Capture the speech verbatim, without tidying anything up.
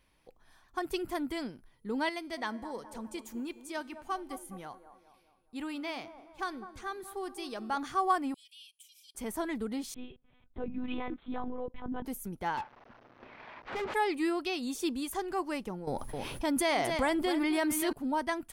헌팅턴 등 롱아일랜드 남부 정치 중립 지역이 포함됐으며 이로 인해 현 탐 소지 연방 하원 의원이 재선을 노릴 시 더 유리한 지형으로 변화됐습니다. 센트럴 뉴욕의 이십이 선거구의 경우 현재 브랜든 윌리엄스 공화당